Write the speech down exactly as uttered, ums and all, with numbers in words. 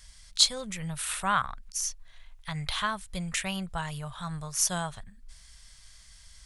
children of France, and have been trained by your humble servant.